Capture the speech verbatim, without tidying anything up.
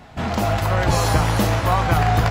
Very well done. Well done.